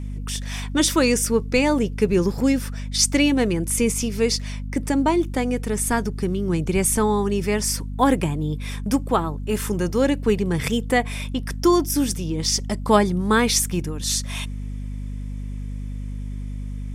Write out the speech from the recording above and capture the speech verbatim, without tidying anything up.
mas foi a sua pele e cabelo ruivo, extremamente sensíveis, que também lhe tenha traçado o caminho em direção ao universo Organi, do qual é fundadora com a irmã Rita e que todos os dias acolhe mais seguidores.